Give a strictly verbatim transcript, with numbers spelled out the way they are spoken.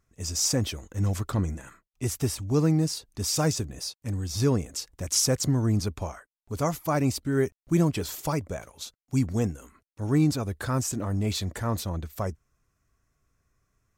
is essential in overcoming them. It's this willingness, decisiveness, and resilience that sets Marines apart. With our fighting spirit, we don't just fight battles, we win them. Marines are the constant our nation counts on to fight